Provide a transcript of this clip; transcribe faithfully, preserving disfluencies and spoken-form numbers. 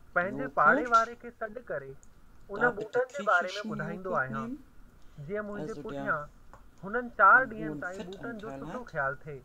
पंहिंजे पाड़े वारे खे सॾु करे उन ॿूटनि जे बारे में ॿुधाईंदो आहियां जीअं मुंहिंजे पुठियां हुननि चारि ॾींहंनि ताईं ॿूटनि जो सुठो ख़्यालु थिए।